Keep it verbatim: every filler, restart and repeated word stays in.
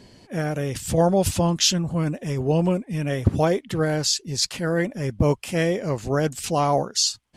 At a formal function, when a woman in a white dress is carrying a bouquet of red flowers.